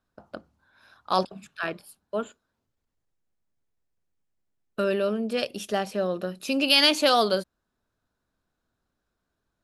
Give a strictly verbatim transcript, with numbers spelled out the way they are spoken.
Baktım. Altı buçuktaydı spor. Öyle olunca işler şey oldu. Çünkü gene şey oldu.